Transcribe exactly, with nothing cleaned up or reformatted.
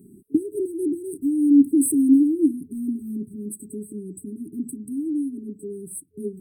Welcome everybody, I'm Christine Constitutional attorney, and today we will address a